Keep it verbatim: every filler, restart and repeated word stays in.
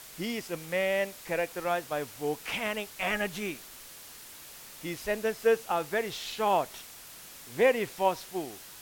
He is a man characterized by volcanic energy. His sentences are very short, very forceful,